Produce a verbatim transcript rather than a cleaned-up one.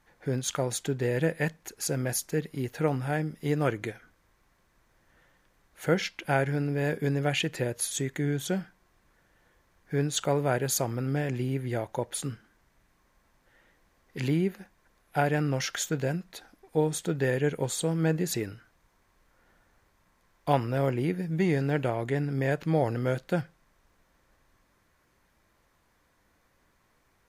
Hun skal studere ett semester i Trondheim i Norge. Først er hun ved Universitetssykehuset. Hun skal være sammen med Liv Jacobsen. Liv er en norsk student og studerer også medisin. Anne og Liv begynner dagen med et morgenmøte.